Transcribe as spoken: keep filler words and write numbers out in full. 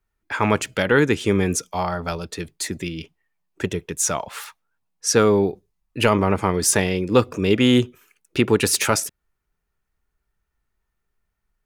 how much better the humans are relative to the predict itself. So John Bonhoeffer was saying, look, maybe people just trust